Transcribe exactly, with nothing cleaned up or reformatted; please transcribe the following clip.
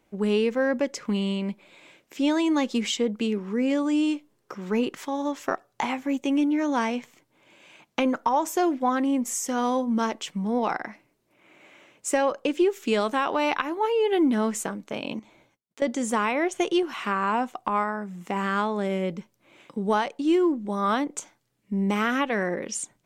waver between feeling like you should be really grateful for everything in your life and also wanting so much more. So if you feel that way, I want you to know something. The desires that you have are valid. What you want matters.